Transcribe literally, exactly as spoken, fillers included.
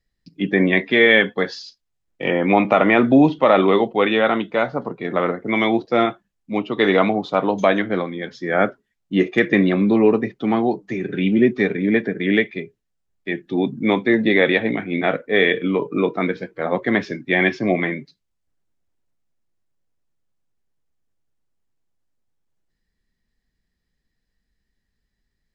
y tenía que, pues, eh, montarme al bus para luego poder llegar a mi casa, porque la verdad es que no me gusta mucho que, digamos, usar los baños de la universidad. Y es que tenía un dolor de estómago terrible, terrible, terrible, que, que tú no te llegarías a imaginar eh, lo, lo tan desesperado que me sentía en ese momento.